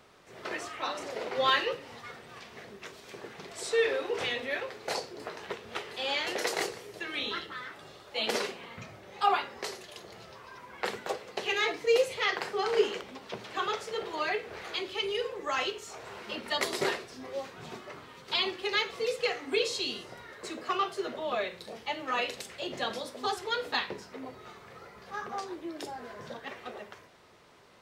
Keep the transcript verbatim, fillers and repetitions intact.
Crisscross. One, two, Andrew, and three. Thank you. All right. Can I please have Chloe come up to the board, and can you write a double tract? And can I please get Rishi to come up to the board and write a doubles plus one fact?